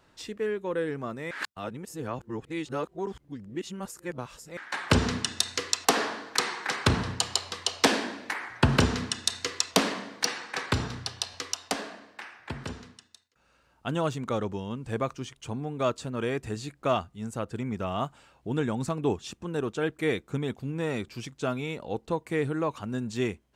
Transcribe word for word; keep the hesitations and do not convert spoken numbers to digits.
しべごれるまねアニメセやプロテージだゴルフべしますけばせ안녕하십니까 여러분, 대박주식 전문가 채널의 대식가 인사드립니다. 오늘 영상도 십 분 내로 짧게 금일 국내 주식장이 어떻게 흘러갔는지